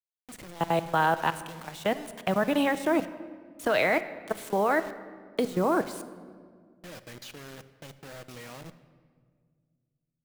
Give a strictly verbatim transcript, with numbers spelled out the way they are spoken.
because I love asking questions, and we're going to hear a story. So Eric, the floor is yours. Yeah, thanks for, thanks for having me on.